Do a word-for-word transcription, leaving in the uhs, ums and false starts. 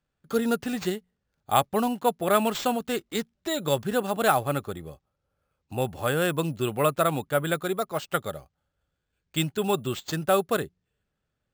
କରିନଥିଲି ଯେ ଆପଣଙ୍କ ପରାମର୍ଶ ମୋତେ ଏତେ ଗଭୀର ଭାବରେ ଆହ୍ୱାନ କରିବ। ମୋ ଭୟ ଏବଂ ଦୁର୍ବଳତାର ମୁକାବିଲା କରିବା କଷ୍ଟକର, କିନ୍ତୁ ମୋ ଦୁଶ୍ଚିନ୍ତା ଉପରେ